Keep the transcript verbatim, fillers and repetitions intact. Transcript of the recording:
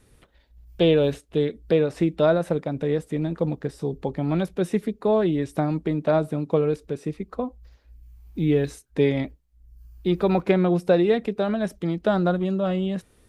Pero este, pero sí, todas las alcantarillas tienen como que su Pokémon específico y están pintadas de un color específico. Y este, y como que me gustaría quitarme la espinita de andar viendo ahí